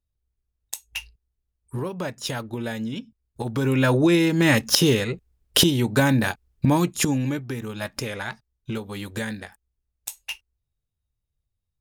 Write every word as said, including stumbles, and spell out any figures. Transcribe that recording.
Robert Kyagulanyi obedo lawer me acel ki Uganda ma ocung me bedo latela lobo Uganda.